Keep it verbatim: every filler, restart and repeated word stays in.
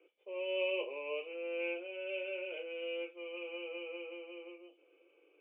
forever.